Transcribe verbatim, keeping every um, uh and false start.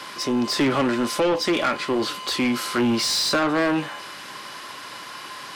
It's in two hundred forty, actuals two thirty-seven.